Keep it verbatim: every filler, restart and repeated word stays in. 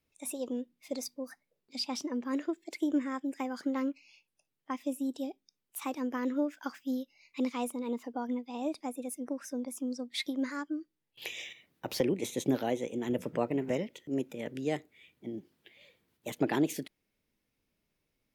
dass sie eben für das Buch Recherchen am Bahnhof betrieben haben, drei Wochen lang, war für sie die Zeit am Bahnhof auch wie eine Reise in eine verborgene Welt, weil sie das im Buch so ein bisschen so beschrieben haben? Absolut ist es eine Reise in eine verborgene Welt, mit der wir in erstmal gar nichts zu tun